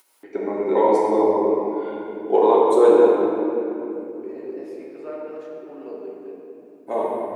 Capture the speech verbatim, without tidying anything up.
Gittim ben de ağzından aldım. Oralar güzel ya. Benim eski kız arkadaşım Urlalıydı. Ha.